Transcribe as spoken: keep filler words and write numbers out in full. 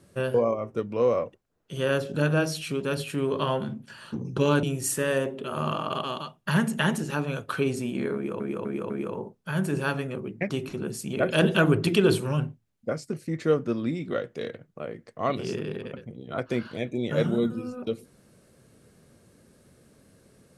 Yeah. blowout after blowout. Yes, that that's true. That's true. Um, but being said, uh, Ant Ant is having a crazy year, yo, yo, yo, yo. Ant is having a ridiculous year That's and the a ridiculous run. that's the future of the league right there. Like honestly, in my Yeah. opinion. I think Anthony Edwards is Uh, the